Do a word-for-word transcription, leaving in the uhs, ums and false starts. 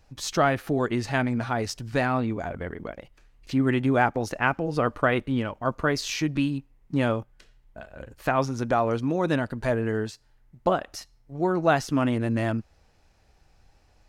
strive for is having the highest value out of everybody. If you were to do apples to apples, our price, you know, our price should be, you know, uh, thousands of dollars more than our competitors, but we're less money than them.